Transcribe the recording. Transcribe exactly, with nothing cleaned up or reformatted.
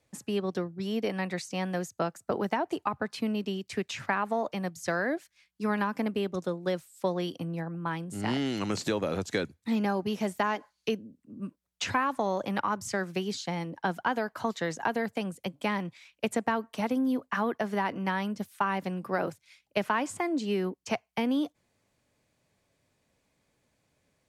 be able to read and understand those books, but without the opportunity to travel and observe, you are not going to be able to live fully in your mindset. Mm, I'm going to steal that. That's good. I know, because that it, travel and observation of other cultures, other things, again, it's about getting you out of that nine to five and growth. If I send you to any